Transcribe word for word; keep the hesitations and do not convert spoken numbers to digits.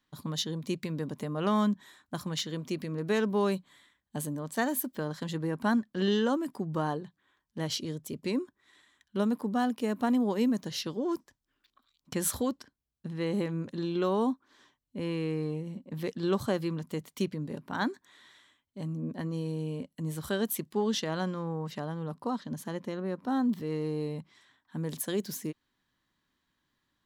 אנחנו משאירים טיפים בבתי מלון, אנחנו משאירים טיפים לבלבוי, אז אני רוצה לספר לכם שביפן לא מקובל להשאיר טיפים, לא מקובל כי היפנים רואים את השירות כזכות, והם לא, ולא חייבים לתת טיפים ביפן. אני, אני, אני זוכרת סיפור שהיה לנו, שהיה לנו לקוח שנסע לטייל ביפן, והמלצרית עושה,